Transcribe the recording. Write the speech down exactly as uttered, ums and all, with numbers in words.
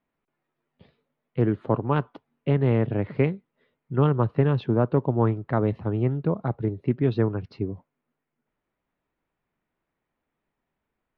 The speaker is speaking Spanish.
El format N R G no almacena su dato como encabezamiento a principios de un archivo.